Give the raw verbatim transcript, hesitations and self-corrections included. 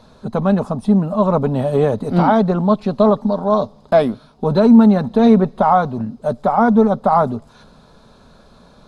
ثمانية وخمسين من اغرب النهائيات، اتعادل ماتش ثلاث مرات. ايوه ودايما ينتهي بالتعادل التعادل التعادل.